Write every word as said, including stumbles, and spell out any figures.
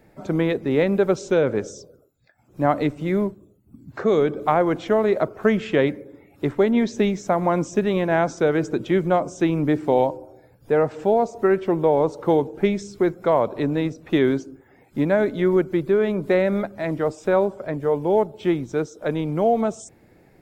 to me at the end of a service. Now, if you could, I would surely appreciate if when you see someone sitting in our service that you've not seen before, there are four spiritual laws called peace with God in these pews. You know, you would be doing them and yourself and your Lord Jesus an enormous